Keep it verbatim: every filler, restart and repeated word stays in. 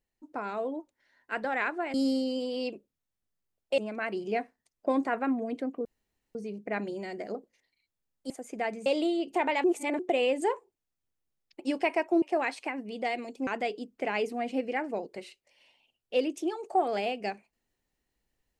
Paulo, adorava ela. E a Marília contava muito, inclusive, para mim, né, dela. E essa cidade, ele trabalhava em cena empresa. E o que é que é com que eu acho que a vida é muito engraçada e traz umas reviravoltas. Ele tinha um colega